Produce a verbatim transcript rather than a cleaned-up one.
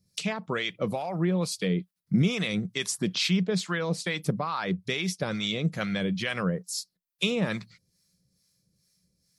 cap rate of all real estate, meaning it's the cheapest real estate to buy based on the income that it generates. And